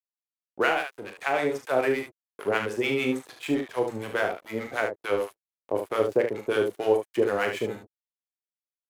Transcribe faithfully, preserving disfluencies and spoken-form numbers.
ran an Italian study, Ramazzini Institute, talking about the impact of, of first, second, third, fourth generation